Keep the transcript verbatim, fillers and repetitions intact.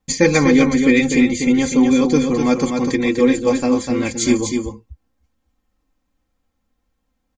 Esta es la mayor diferencia en diseño sobre otros formatos contenedores basados en archivo.